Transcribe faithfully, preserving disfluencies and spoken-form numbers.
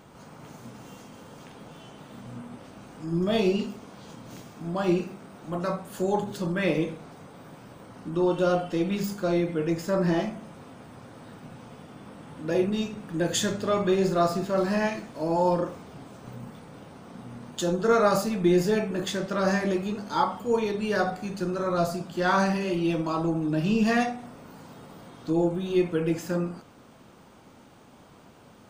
मई मई मतलब फोर्थ मई दो हज़ार तेईस का ये प्रेडिक्शन है। दैनिक नक्षत्र बेस्ड राशिफल है और चंद्र राशि बेस्ड नक्षत्र है, लेकिन आपको यदि आपकी चंद्र राशि क्या है ये मालूम नहीं है तो भी ये प्रेडिक्शन